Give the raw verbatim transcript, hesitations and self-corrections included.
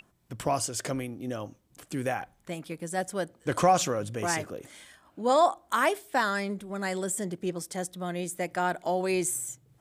the process coming, you know, through that. Thank you, because that's what... The crossroads, basically. Right. Well, I found when I listened to people's testimonies that God always